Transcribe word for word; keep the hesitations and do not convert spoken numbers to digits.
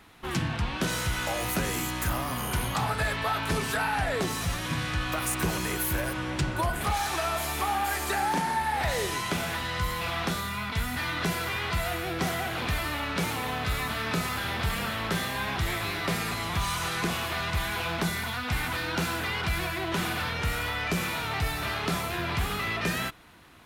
On veille tard, on n'est pas couché, parce qu'on est fait pour faire le party.